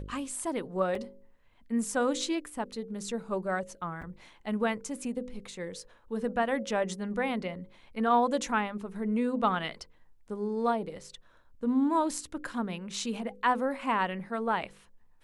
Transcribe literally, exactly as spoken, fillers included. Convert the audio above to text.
I said it would. And so she accepted Mister Hogarth's arm and went to see the pictures with a better judge than Brandon, in all the triumph of her new bonnet, the lightest, the most becoming she had ever had in her life.